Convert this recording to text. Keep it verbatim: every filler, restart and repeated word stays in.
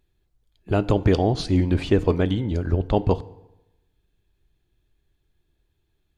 L'intempérance et une fièvre maligne l'ont emporté.